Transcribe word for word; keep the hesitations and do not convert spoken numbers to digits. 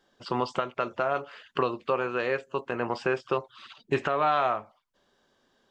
somos tal, tal, tal, productores de esto, tenemos esto. Y estaba,